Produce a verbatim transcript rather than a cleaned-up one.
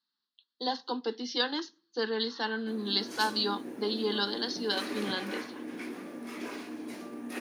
Las competiciones se realizaron en el Estadio de Hielo de la ciudad finlandesa.